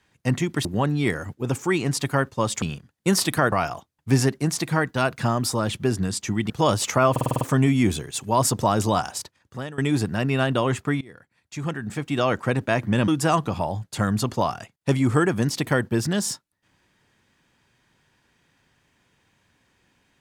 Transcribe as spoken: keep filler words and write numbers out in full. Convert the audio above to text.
and two percent one year with a free Instacart Plus team. Instacart trial. Visit instacart.com slash business to redeem Plus trial for new users while supplies last. Plan renews at ninety-nine dollars per year. two hundred fifty dollars credit back minimum. Includes alcohol. Terms apply. Have you heard of Instacart Business?